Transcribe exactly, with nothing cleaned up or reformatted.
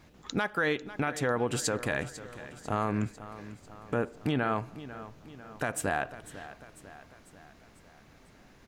Not great, not, not terrible, just okay. Um, but, you know, that's that.